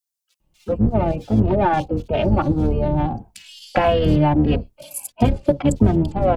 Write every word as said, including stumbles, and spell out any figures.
Đúng rồi, có nghĩa là tuổi trẻ mọi người, à, cày làm việc hết sức hết mình, xong rồi